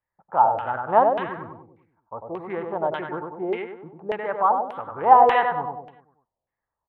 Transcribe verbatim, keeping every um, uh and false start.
काळजाक ज्ञान असोसिएशनाची बसके इतले तेंपान सगळे आयल्यात.